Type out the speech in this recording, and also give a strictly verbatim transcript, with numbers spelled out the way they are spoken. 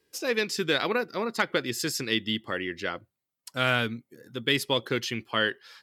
Let's dive into the, I want to, I want to talk about the assistant A D part of your job. Um, the baseball coaching part.